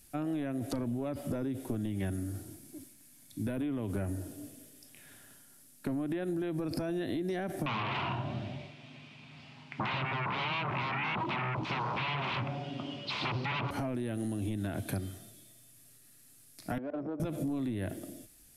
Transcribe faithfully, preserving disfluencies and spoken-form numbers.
yang terbuat dari kuningan, dari logam. Kemudian beliau bertanya, ini apa? Hal yang menghinakan, agar tetap mulia.